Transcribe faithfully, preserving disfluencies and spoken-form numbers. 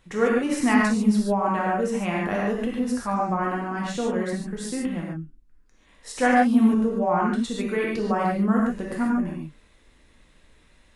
Adroitly snatching his wand out of his hand, I lifted his columbine on my shoulders and pursued him, striking him with the wand to the great delight and mirth of the company.